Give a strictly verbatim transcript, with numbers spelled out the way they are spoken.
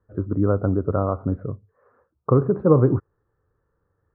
přes brýle tam, kde to dává smysl. Kolik se třeba vy už